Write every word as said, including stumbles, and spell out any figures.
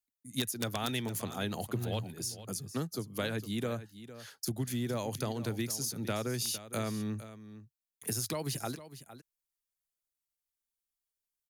jetzt in der Wahrnehmung von allen auch geworden ist. Also, ne, so, weil halt jeder, so gut wie jeder auch da unterwegs ist und dadurch ähm, ist es, glaube ich, alle